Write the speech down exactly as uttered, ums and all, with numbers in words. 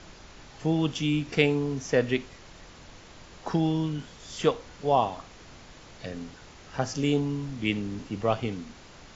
Foo Chee Keng Cedric, Khoo Seok Wah, and Haslir bin Ibrahim.